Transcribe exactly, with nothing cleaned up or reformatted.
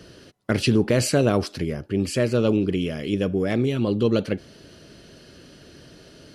Arxiduquessa d'Àustria, princesa d'Hongria i de Bohèmia amb el doble tractament.